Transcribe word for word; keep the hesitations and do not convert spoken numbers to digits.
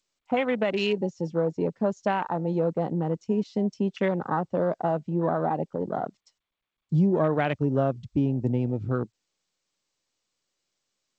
Hey, everybody, this is Rosie Acosta. I'm a yoga and meditation teacher and author of You Are Radically Loved. You Are Radically Loved being the name of her